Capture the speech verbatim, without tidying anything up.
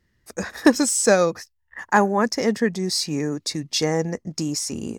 So I want to introduce you to Jen Deasy.